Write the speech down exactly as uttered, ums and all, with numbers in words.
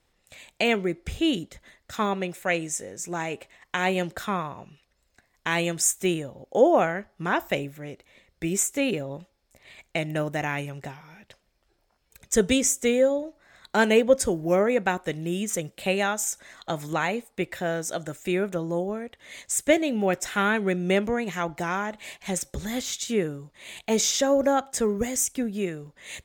and repeat calming phrases like, I am calm, I am still, or my favorite, be still and know that I am God. To be still, unable to worry about the needs and chaos of life because of the fear of the Lord, spending more time remembering how God has blessed you and showed up to rescue you.